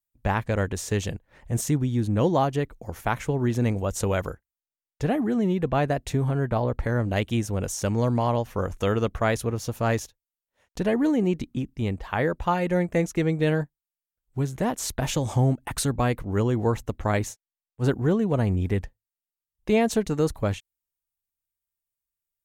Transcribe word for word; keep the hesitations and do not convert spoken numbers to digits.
back at our decision and see we use no logic or factual reasoning whatsoever. Did I really need to buy that two hundred dollars pair of Nikes when a similar model for a third of the price would have sufficed? Did I really need to eat the entire pie during Thanksgiving dinner? Was that special home Exerbike really worth the price? Was it really what I needed? The answer to those questions